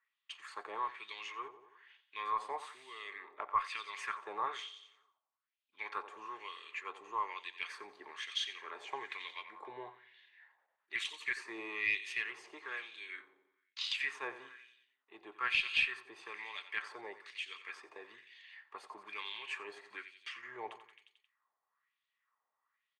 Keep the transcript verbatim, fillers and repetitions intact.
je trouve ça quand même un peu dangereux, dans un sens où, euh, à partir d'un certain âge, bon, t'as toujours, euh, tu vas toujours avoir des personnes qui vont chercher une relation, mais t'en auras beaucoup moins. Et je trouve que c'est c'est risqué quand même de kiffer sa vie et de pas chercher spécialement la personne avec qui tu vas passer ta vie, parce qu'au bout d'un moment, tu risques de plus entre